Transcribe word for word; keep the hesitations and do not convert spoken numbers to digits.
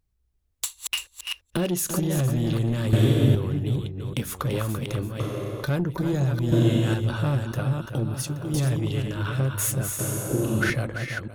Alice kuri yabiire naayeyonye efuka y'amutema kandi kuri yabiire nabahata omusyo gwe yabiire nahatisa omusharaara.